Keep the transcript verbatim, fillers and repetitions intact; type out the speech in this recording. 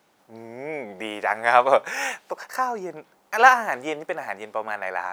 อืมดีจังครับข้าวเย็นแล้วอาหารเย็นนี่เป็นอาหารเย็นประมาณไหนล่ะ